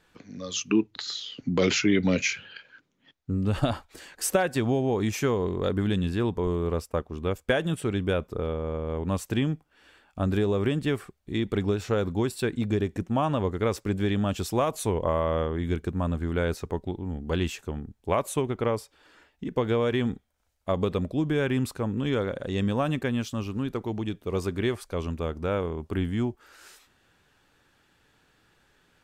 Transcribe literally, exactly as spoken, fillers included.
Нас ждут большие матчи. Да. Кстати, Во-Во, еще объявление сделал, раз так уж, да. В пятницу, ребят, у нас стрим. Андрей Лаврентьев и приглашает гостя Игоря Кытманова как раз в преддверии матча с Лацио, а Игорь Кытманов является поклу... ну, болельщиком Лацио как раз. И поговорим об этом клубе, о римском, ну и о, и о Милане, конечно же. Ну и такой будет разогрев, скажем так, да, превью.